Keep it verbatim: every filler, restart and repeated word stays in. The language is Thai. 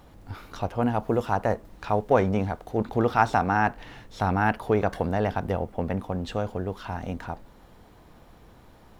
ขอโทษนะครับคุณลูกค้าแต่เขาป่วยจริงๆครับคุณคุณลูกค้าสามารถสามารถคุยกับผมได้เลยครับเดี๋ยวผมเป็นคนช่วยคุณลูกค้าเองครับ